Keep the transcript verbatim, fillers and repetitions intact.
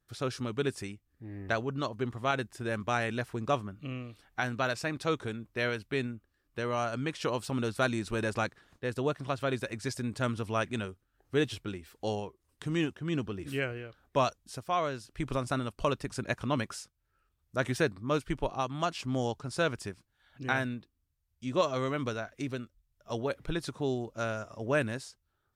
for social mobility mm. that would not have been provided to them by a left-wing government. Mm. And by that same token, there has been, there are a mixture of some of those values where there's like, there's the working class values that exist in terms of like, you know, religious belief or communal, communal belief. Yeah, yeah. But so far as people's understanding of politics and economics, like you said, most people are much more conservative. Yeah. And you got to remember that even awa- political uh, awareness